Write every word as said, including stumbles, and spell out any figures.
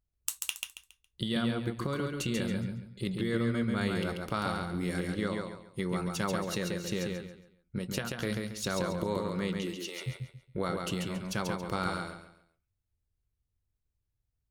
Yamo bï kodo tyen ï dwero më mail apar wie aryo ï wang cawa acël acël më cakke cawa aboro më dyeceng wa otyeno cawa apar.